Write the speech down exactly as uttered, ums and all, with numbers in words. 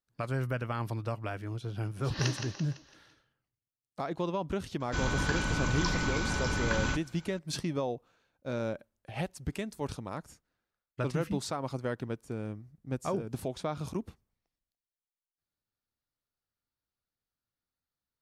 Laten we even bij de waan van de dag blijven, jongens. Er zijn veel beter in. Nou, ik wilde wel een bruggetje maken, want de geruchten zijn hevig, Joost, dat uh, dit weekend misschien wel uh, het bekend wordt gemaakt. Dat Red Bull samen gaat werken met, uh, met oh. uh, de Volkswagen groep.